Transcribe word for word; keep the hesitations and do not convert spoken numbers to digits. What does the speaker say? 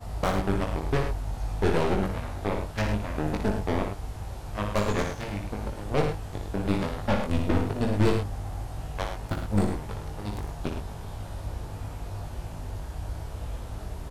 ba mươi tư năm tổ chức từ đầu năm hai nghìn không trăm hai mươi mốt. Vào thời điểm hai nghìn không trăm hai mươi mốt, công ty có một nghìn bốn trăm nhân viên và các mười